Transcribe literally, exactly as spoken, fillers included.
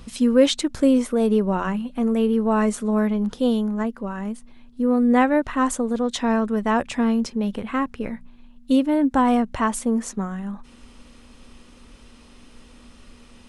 If you wish to please Lady Y and Lady Y's lord and king likewise, you will never pass a little child without trying to make it happier, even by a passing smile.